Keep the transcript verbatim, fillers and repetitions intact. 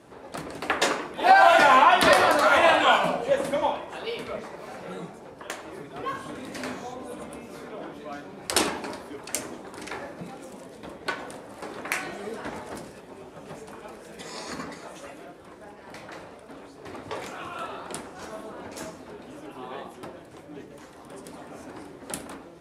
Yes, come on.